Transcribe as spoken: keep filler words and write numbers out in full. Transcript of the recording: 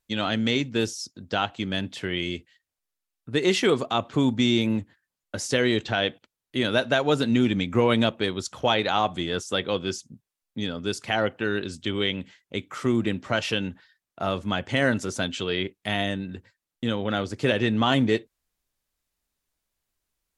you know, I made this documentary. The issue of Apu being a stereotype, you know, that, that wasn't new to me. Growing up, it was quite obvious, like, oh, this, you know, this character is doing a crude impression of my parents, essentially. And, you know, when I was a kid, I didn't mind it.